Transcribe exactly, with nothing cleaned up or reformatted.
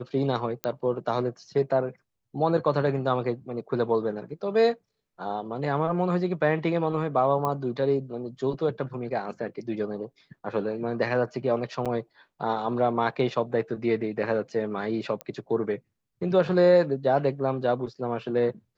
Free না হয় তারপর তাহলে সে তার মনের কথাটা কিন্তু আমাকে মানে খুলে বলবেন আর কি। তবে আহ মানে আমার মনে হয় যে কি প্যারেন্টিং এ মনে হয় বাবা মা দুইটারই মানে যৌথ একটা ভূমিকা আছে আর কি, দুইজনেরই। আসলে মানে দেখা যাচ্ছে কি অনেক সময় আহ আমরা মাকেই সব দায়িত্ব দিয়ে দিই, দেখা যাচ্ছে মাই সবকিছু করবে। কিন্তু আসলে যা দেখলাম যা বুঝলাম আসলে